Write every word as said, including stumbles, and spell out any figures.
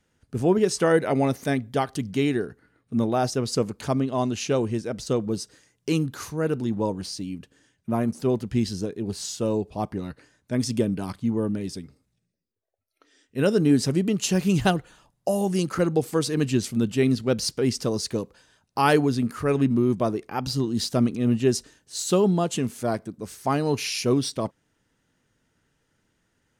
Before we get started, I want to thank Doctor Gator from the last episode for coming on the show. His episode was incredibly well received, and I am thrilled to pieces that it was so popular. Thanks again, Doc. You were amazing. In other news, have you been checking out all the incredible first images from the James Webb Space Telescope? I was incredibly moved by the absolutely stunning images, so much in fact that the final showstopper